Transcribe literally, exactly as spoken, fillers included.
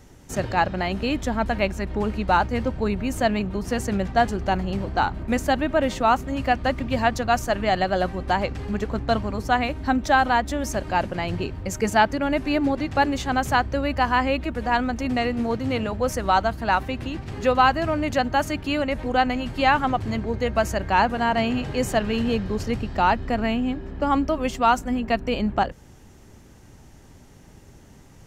सरकार बनाएंगे। जहां तक एग्जिट पोल की बात है तो कोई भी सर्वे एक दूसरे से मिलता जुलता नहीं होता। मैं सर्वे पर विश्वास नहीं करता क्योंकि हर जगह सर्वे अलग अलग होता है। मुझे खुद पर भरोसा है, हम चार राज्यों में सरकार बनाएंगे। इसके साथ ही उन्होंने पीएम मोदी पर निशाना साधते हुए कहा है कि प्रधानमंत्री नरेंद्र मोदी ने लोगों से वादा खिलाफी की। जो वादे उन्होंने जनता से किए उन्हें पूरा नहीं किया। हम अपने बूते पर सरकार बना रहे हैं। ये सर्वे ही एक दूसरे की काट कर रहे हैं, तो हम तो विश्वास नहीं करते इन पर।